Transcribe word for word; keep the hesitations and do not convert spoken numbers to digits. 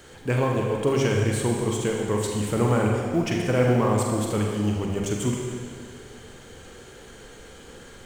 Jde hlavně o to, že hry jsou prostě obrovský fenomén, vůči kterému má spousta lidí hodně předsudků.